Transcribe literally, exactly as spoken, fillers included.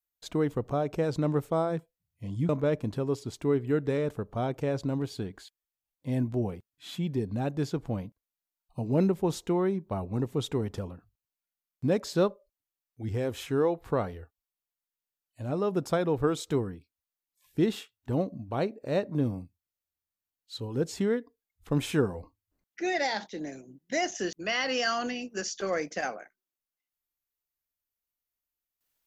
story for podcast number five, and you come back and tell us the story of your dad for podcast number six. And boy, she did not disappoint. A wonderful story by a wonderful storyteller. Next up, we have Cheryl Pryor. And I love the title of her story, Fish Don't Bite at Noon. So let's hear it from Cheryl. Good afternoon. This is Mattione, the storyteller.